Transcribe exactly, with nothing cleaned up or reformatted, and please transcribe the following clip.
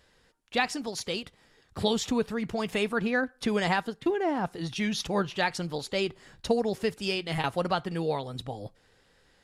Jacksonville State, close to a three-point favorite here. Two and a half, two and a half is juiced towards Jacksonville State. Total fifty-eight and a half. What about the New Orleans Bowl?